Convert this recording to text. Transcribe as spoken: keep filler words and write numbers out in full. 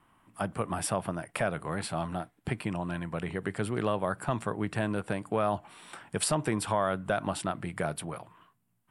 I'd put myself in that category, so I'm not picking on anybody here. Because we love our comfort, we tend to think, well, if something's hard, that must not be God's will.